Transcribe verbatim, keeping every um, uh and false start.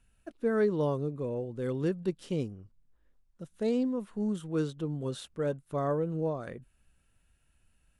Not very long ago there lived a king, the fame of whose wisdom was spread far and wide.